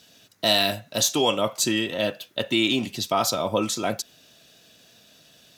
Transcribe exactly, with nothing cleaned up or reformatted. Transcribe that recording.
er, er stor nok til, at, at det egentlig kan spare sig at holde så langt.